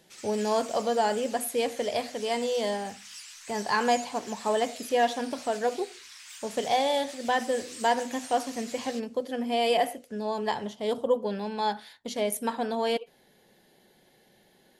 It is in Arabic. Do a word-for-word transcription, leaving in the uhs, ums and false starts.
وان هو اتقبض عليه، بس هي في الاخر يعني كانت عملت محاولات كتير عشان تخرجه، وفي الاخر بعد بعد ما كانت خلاص هتنتحر من كتر ما هي يأست ان هو لا مش هيخرج، وان هما مش هيسمحوا ان هو